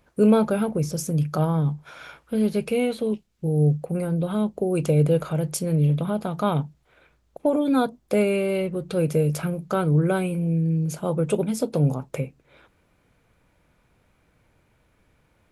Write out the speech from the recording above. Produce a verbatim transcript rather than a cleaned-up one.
음악을 하고 있었으니까. 그래서 이제 계속 뭐 공연도 하고 이제 애들 가르치는 일도 하다가 코로나 때부터 이제 잠깐 온라인 사업을 조금 했었던 것 같아.